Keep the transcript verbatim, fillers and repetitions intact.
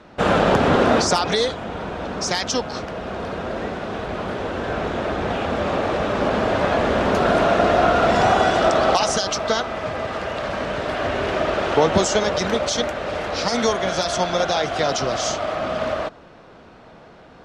Sabri, Selçuk. Pas Selçuk'tan. Gol pozisyonuna girmek için hangi organizasyonlara daha ihtiyacı var?